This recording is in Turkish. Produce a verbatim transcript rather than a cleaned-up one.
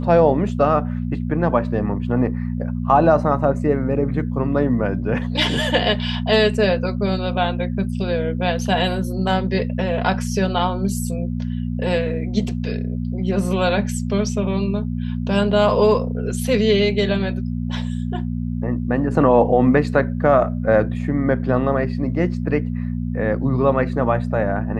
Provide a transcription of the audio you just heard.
ay olmuş, daha hiçbirine başlayamamışsın. Hani e, hala sana tavsiye verebilecek konumdayım bence. Evet, evet, o konuda ben de katılıyorum. Yani sen en azından bir e, aksiyon almışsın. E, gidip e, yazılarak spor salonuna. Ben daha o seviyeye gelemedim. Ben- Bence sen o on beş dakika e, düşünme, planlama işini geç, direkt e, uygulama işine başla ya. Hani